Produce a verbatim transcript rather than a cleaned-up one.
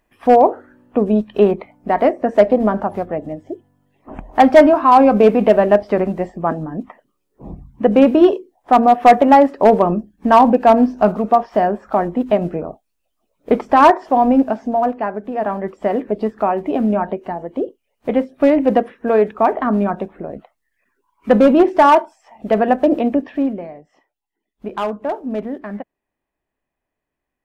four to week eight, that is the second month of your pregnancy. I'll tell you how your baby develops during this one month. The baby from a fertilized ovum now becomes a group of cells called the embryo. It starts forming a small cavity around itself, which is called the amniotic cavity. It is filled with a fluid called amniotic fluid. The baby starts developing into three layers: the outer, middle and the